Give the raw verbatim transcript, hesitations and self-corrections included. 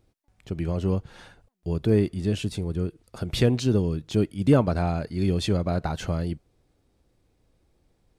就比方说我对一件事情我就很偏执的，我就一定要把它一个游戏我要把它打穿，